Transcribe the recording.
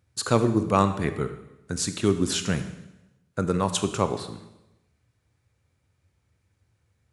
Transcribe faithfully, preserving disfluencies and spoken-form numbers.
It was covered with brown paper and secured with string, and the knots were troublesome.